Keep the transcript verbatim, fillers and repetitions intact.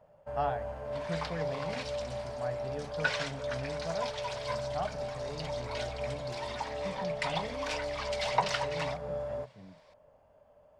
Hi, I'm Christopher Manning. This is my video coaching newsletter. And the topic of today's video is going to be keep complaining or paying up attention.